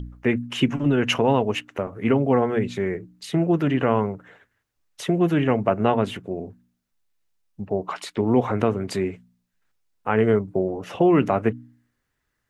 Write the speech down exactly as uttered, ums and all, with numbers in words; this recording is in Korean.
내 기분을 전환하고 싶다. 이런 거라면 이제 친구들이랑, 친구들이랑 만나가지고 뭐 같이 놀러 간다든지 아니면 뭐 서울 나들